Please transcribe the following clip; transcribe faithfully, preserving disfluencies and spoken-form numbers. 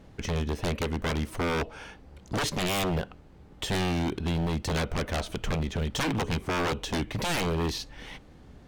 Opportunity to thank everybody for listening in to the Need to Know podcast for twenty twenty-two. Looking forward to continuing with this